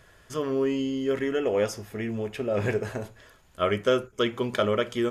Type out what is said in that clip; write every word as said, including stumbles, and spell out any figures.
Eso muy horrible, lo voy a sufrir mucho, la verdad. Ahorita estoy con calor aquí